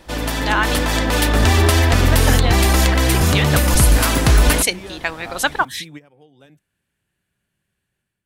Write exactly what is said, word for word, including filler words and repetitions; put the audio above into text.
Da diventa un po' strano, non l'ho mai sentita come cosa, però